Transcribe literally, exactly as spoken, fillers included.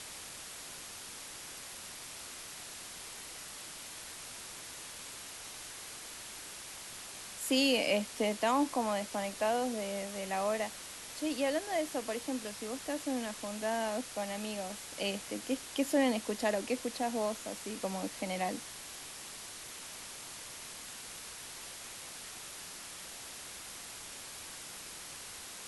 Sí, este, estamos como desconectados de, de la hora. Che, y hablando de eso, por ejemplo, si vos estás en una juntada con amigos, este, ¿qué, qué suelen escuchar o qué escuchás vos así como en general?